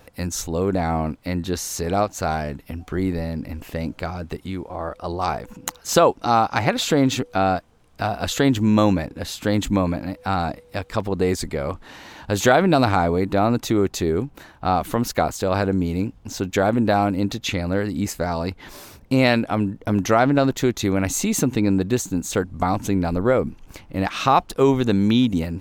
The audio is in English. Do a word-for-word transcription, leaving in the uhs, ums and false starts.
and slow down and just sit outside and breathe in and thank God that you are alive. So uh, I had a strange, uh, uh, a strange moment, a strange moment uh, a couple of days ago. I was driving down the highway, down the two oh two uh, from Scottsdale. I had a meeting, so driving down into Chandler, the East Valley, and I'm I'm driving down the two oh two, and I see something in the distance start bouncing down the road, and it hopped over the median